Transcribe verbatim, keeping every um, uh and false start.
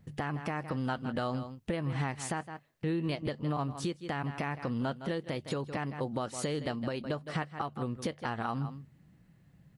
តាមការកំណត់ម្ដងព្រះមហាក្សត្រឬអ្នកដឹកនាំជាតិតាមការកំណត់ត្រូវតែចូលកាន់ឧបោសថដើម្បីដុសខាត់អប់រំចិត្តអារម្មណ៍